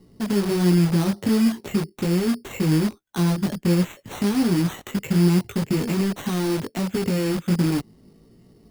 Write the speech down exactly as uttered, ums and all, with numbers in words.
Everyone, welcome to day two of this challenge to connect with your inner child every day for the next